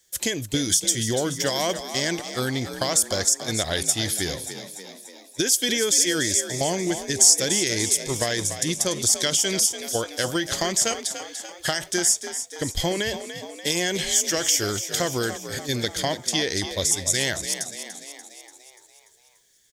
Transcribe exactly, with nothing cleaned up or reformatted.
significant boost to your job and earning prospects in the I T field. This video series, along with its study aids, provides detailed discussions for every concept, practice, component, and structure covered in the CompTIA A plus exams.